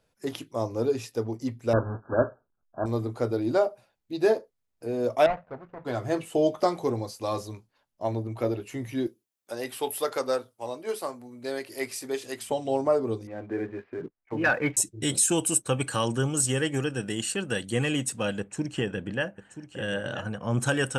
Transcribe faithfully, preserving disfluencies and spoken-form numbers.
Ekipmanları, işte, bu ipler, mipler anladığım kadarıyla. Bir de, eee, ayakkabı çok önemli. Hem soğuktan koruması lazım anladığım kadarıyla. Çünkü, hani, eksi otuza kadar falan diyorsan bu demek ki eksi beş eksi on normal buranın yani derecesi. Çok Ya eksi, eksi otuz tabii kaldığımız yere göre de değişir de genel itibariyle Türkiye'de bile, eee, hani Antalya